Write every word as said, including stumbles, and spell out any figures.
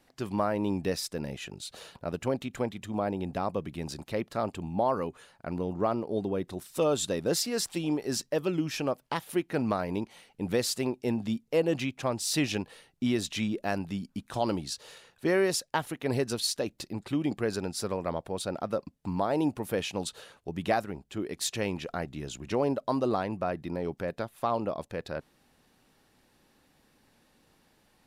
mining destinations. Now, the twenty twenty-two Mining Indaba begins in Cape Town tomorrow and will run all the way till Thursday. This year's theme is Evolution of African Mining, Investing in the Energy Transition, E S G and the Economies. Various African heads of state, including President Cyril Ramaphosa and other mining professionals, will be gathering to exchange ideas. We're joined on the line by Dineo Peta, founder of Peta.